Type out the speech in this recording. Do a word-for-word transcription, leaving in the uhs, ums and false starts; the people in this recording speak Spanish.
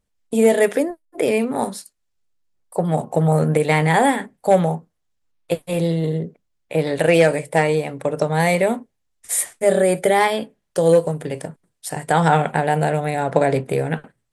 Y de repente vemos como, como de la nada, como el, el río que está ahí en Puerto Madero se retrae todo completo. O sea, estamos hab- hablando de algo medio apocalíptico, ¿no?